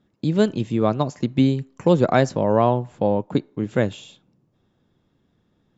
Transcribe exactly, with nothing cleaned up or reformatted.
even if you are not sleepy close your eyes for a while for a quick refresh